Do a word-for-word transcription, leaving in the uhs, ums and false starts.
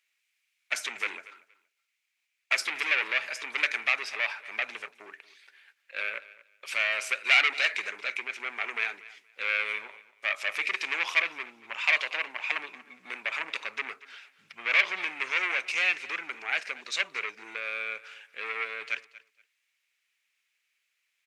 استون فيلا استون فيلا والله استون فيلا كان بعد صلاح، كان بعد ليفربول. آه فس... لا انا متاكد انا متاكد مية في المية من المعلومه يعني. آه ففكره ان هو خرج من مرحله تعتبر مرحله من مرحله متقدمه، برغم ان هو كان في دور المجموعات كان متصدر